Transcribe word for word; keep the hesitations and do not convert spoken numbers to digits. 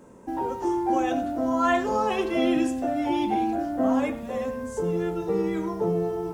When twilight is fading, I pensively roam